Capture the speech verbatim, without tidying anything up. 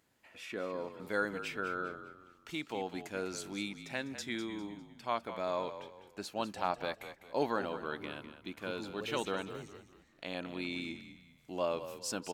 show, very mature people, because we tend to talk about this one topic over and over again because we're children and we love simple